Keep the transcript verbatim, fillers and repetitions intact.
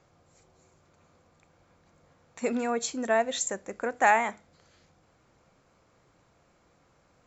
ты мне очень нравишься ты крутая